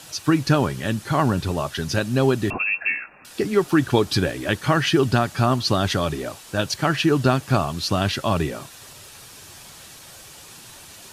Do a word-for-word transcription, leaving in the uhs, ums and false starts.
Free towing and car rental options at no addition. Get your free quote today at carshield.com slash audio. That's carshield.com slash audio.